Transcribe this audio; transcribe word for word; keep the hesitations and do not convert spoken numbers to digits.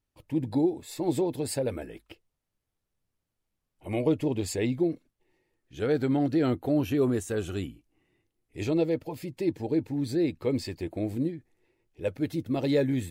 toute go, sans autre salamalek. À mon retour de Saïgon, j'avais demandé un congé aux messageries, et j'en avais profité pour épouser, comme c'était convenu, la petite Maria-Luce